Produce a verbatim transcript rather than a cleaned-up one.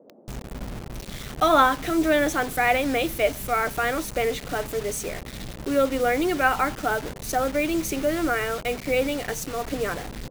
Hola! Come join us on Friday, May fifth for our final Spanish club for this year. We will be learning about our club, celebrating Cinco de Mayo, and creating a small piñata.